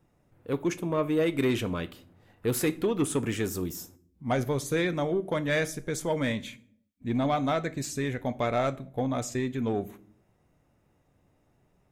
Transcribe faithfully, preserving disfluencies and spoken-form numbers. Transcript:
Eu costumava ir à igreja, Mike. Eu sei tudo sobre Jesus. Mas você não o conhece pessoalmente. E não há nada que seja comparado com nascer de novo.